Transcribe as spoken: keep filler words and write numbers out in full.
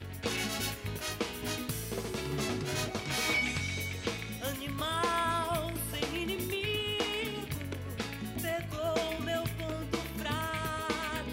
Animal sem inimigo pegou meu ponto fraco.